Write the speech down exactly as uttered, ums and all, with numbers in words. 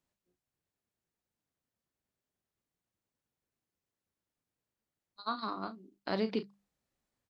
हाँ, हाँ। अरे! दिक